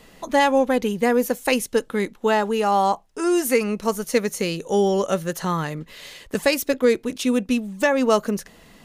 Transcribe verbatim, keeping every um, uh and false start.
There already, there is a Facebook group where we are oozing positivity all of the time. The Facebook group, which you would be very welcome to